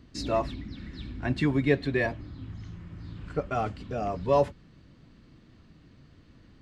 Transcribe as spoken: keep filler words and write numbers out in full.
stuff until we get to the uh, uh, valve